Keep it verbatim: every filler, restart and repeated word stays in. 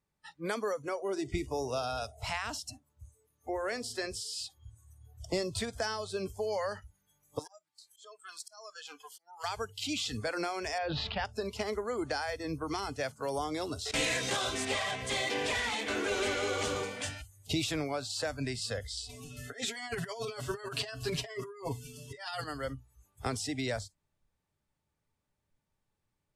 A number of noteworthy people uh, passed. For instance, in two thousand four, beloved children's television performer Robert Keeshan, better known as Captain Kangaroo, died in Vermont after a long illness. Here comes Captain Kangaroo. Keeshan was seventy-six. Raise your hand if you're old enough to remember Captain Kangaroo. Yeah, I remember him on C B S.